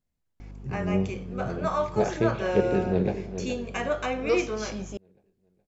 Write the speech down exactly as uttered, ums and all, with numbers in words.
I like it but no of course it's not the teen I don't I really don't like